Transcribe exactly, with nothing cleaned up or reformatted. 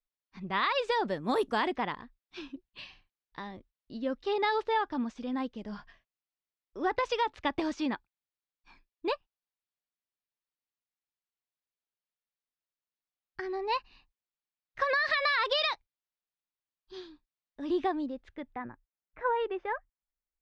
大丈夫、もう一個あるから。あ、余計なお世話かもしれないけど、私が使ってほしいの。ね？あのね、この花あげる。折り紙で作ったの。かわいいでしょ？